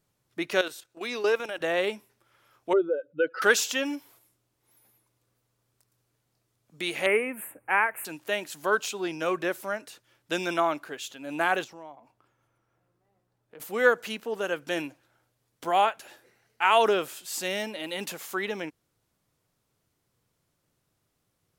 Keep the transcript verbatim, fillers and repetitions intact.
Because we live in a day where the, the Christian behaves, acts, and thinks virtually no different than the non-Christian, and that is wrong. If we're a people that have been brought out of sin and into freedom, and